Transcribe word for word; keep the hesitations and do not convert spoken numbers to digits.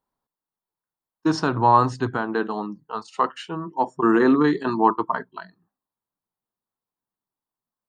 This advance depended on the construction of a railway and water pipeline.